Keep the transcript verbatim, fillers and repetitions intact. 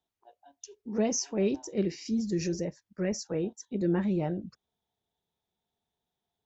Braithwaite est le fils de Joseph Braithwaite et de Mary Ann.